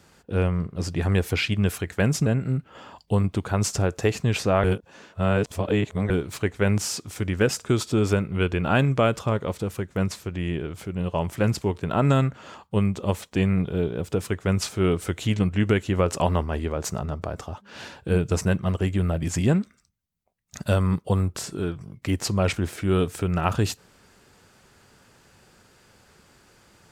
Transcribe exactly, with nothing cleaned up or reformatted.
ähm, also die haben ja verschiedene Frequenzenenden und du kannst halt technisch sagen, äh, Frequenz für die Westküste senden wir den einen Beitrag, auf der Frequenz für die für den Raum Flensburg den anderen und auf den äh, auf der Frequenz für für Kiel und Lübeck jeweils auch nochmal jeweils einen anderen Beitrag. Äh, das nennt man Regionalisieren ähm, und äh, geht zum Beispiel für für Nachrichten